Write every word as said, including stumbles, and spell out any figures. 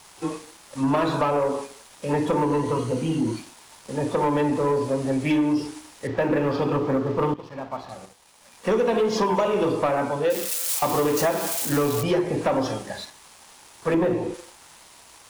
más valor en estos momentos de virus, en estos momentos donde el virus está entre nosotros, pero que pronto será pasado. Creo que también son válidos para poder aprovechar los días que estamos en casa. Primero,